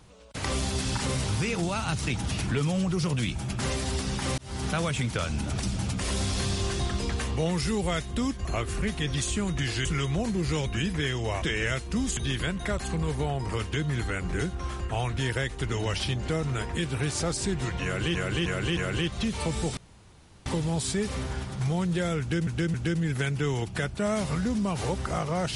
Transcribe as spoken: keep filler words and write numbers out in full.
V O A Afrique, le monde aujourd'hui. À Washington. Bonjour à toutes, Afrique édition du jeu Le Monde aujourd'hui, V O A. Et à tous, du vingt-quatre novembre deux mille vingt-deux, en direct de Washington, Idrissa Sedoudi. Allez, allez, allez, allez, titres pour commencer. Mondial deux mille vingt-deux au Qatar, le Maroc arrache